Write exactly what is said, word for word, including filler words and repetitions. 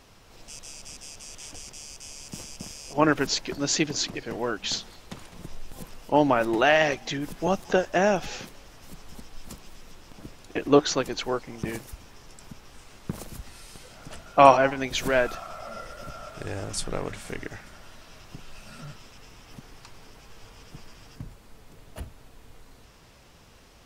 I wonder if it's. Let's see if it's if it works. Oh my lag, dude! What the F? It looks like it's working, dude. Oh, everything's red. Yeah, that's what I would figure.